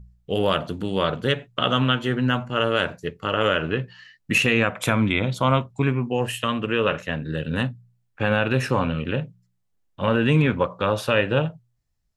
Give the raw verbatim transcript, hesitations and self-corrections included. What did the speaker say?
O vardı, bu vardı. Hep adamlar cebinden para verdi, para verdi. Bir şey yapacağım diye. Sonra kulübü borçlandırıyorlar kendilerine. Fener'de şu an öyle. Ama dediğin gibi bak Galatasaray'da